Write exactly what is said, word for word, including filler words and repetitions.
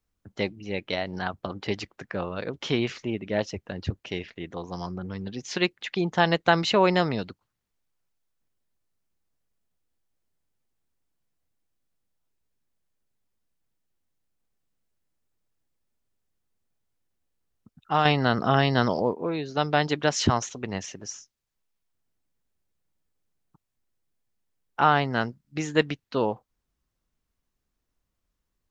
Tek bir şey yani ne yapalım çocuktuk ama. Keyifliydi gerçekten çok keyifliydi o zamanların oyunları. Sürekli çünkü internetten bir şey oynamıyorduk. Aynen aynen o, o yüzden bence biraz şanslı bir nesiliz. Aynen bizde bitti o.